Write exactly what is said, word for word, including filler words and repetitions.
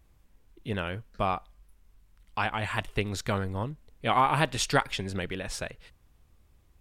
you know, but I, I had things going on. You know, I, I had distractions, maybe, let's say.